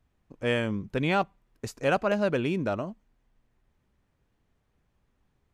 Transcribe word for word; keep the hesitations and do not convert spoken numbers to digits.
Eh, tenía... Era pareja de Belinda, ¿no?